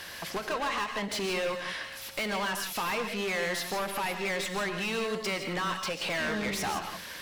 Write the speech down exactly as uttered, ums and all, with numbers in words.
Look at what happened to you in the last five years, four or five years, where you did not take care of yourself.